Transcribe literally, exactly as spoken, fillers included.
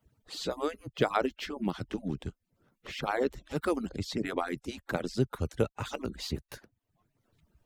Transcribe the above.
سٲنۍ چارٕ چھ محدود۔ شاید ہیٚکو نہٕ أسۍ ریوایتی قرضہٕ خٲطرٕ اہل ٲستھ۔